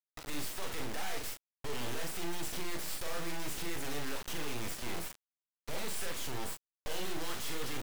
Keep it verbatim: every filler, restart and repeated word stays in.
these fucking dykes were molesting these kids, starving these kids, and ended up killing these kids. Homosexuals only want children